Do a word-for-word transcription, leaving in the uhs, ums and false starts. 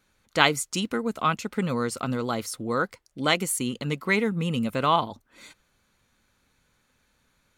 dives deeper with entrepreneurs on their life's work, legacy, and the greater meaning of it all.